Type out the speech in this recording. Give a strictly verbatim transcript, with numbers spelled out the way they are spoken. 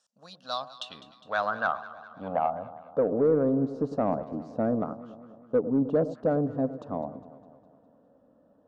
We'd like to, well enough, you know, but we're in society so much that we just don't have time.